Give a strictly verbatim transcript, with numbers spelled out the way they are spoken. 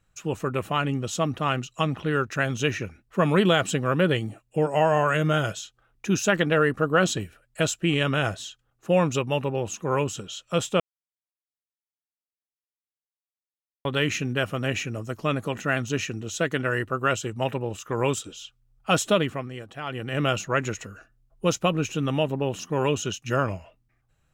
for defining the sometimes unclear transition from relapsing remitting, or R R M S, to secondary progressive, S P M S, forms of multiple sclerosis. A study validation definition of the clinical transition to secondary progressive multiple sclerosis. A study from the Italian M S Register was published in the Multiple Sclerosis Journal.